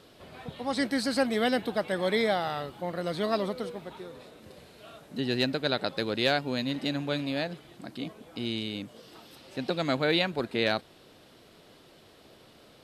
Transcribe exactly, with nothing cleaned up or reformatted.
¿Cómo sentiste el nivel en tu categoría con relación a los otros competidores? Yo siento que la categoría juvenil tiene un buen nivel aquí y siento que me fue bien porque a